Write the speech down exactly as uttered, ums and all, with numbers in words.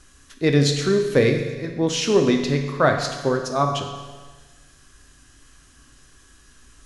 It is true faith, it will surely take Christ for its object.